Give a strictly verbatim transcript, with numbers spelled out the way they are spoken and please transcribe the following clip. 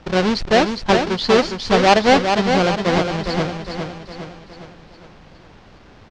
revistes, el procés s'allarga fins a l'esdeveniment.